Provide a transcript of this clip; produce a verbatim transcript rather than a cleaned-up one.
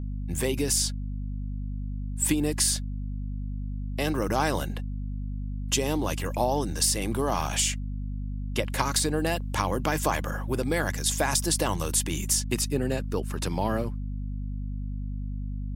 in Vegas, Phoenix, and Rhode Island. Jam like you're all in the same garage. Get Cox Internet powered by fiber with America's fastest download speeds. It's internet built for tomorrow,